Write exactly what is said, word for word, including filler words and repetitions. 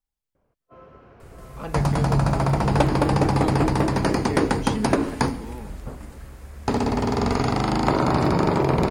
아, 네, 그래서